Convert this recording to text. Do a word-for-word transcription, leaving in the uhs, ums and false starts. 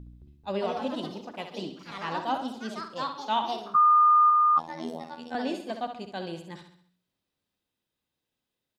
อวัยวะเพศหญิงที่ปกตินะคะแล้วก็ อี พี สิบเอ็ดก็คลิตอริสแล้วก็คลิตอริสนะคะ